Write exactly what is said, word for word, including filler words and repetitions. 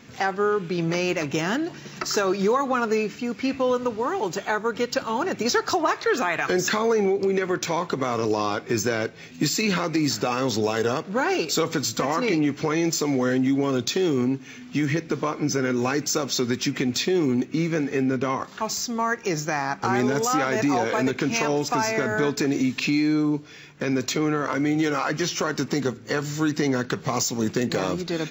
ever be made again. So you're one of the few people in the world to ever get to own it. These are collector's items. And Colleen, what we never talk about a lot is that you see how these dials light up? Right. So if it's dark and you're playing somewhere and you want to tune, you hit the buttons and it lights up so that you can tune even in the dark. How smart is that? I mean, I that's the idea. Oh, and the, the controls, because it's got built-in E Q and the tuner. I mean, you know, I just tried to think of everything I could possibly think yeah, of. You did a